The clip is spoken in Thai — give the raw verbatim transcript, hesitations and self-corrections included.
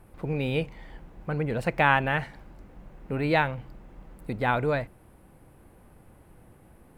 พรุ่งนี้มันเป็นหยุดราชการนะรู้หรือยังหยุดยาวด้วย